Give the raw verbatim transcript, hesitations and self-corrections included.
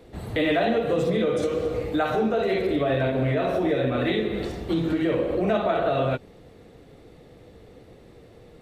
En el año dos mil ocho, la Junta Directiva de la Comunidad Judía de Madrid incluyó un apartado de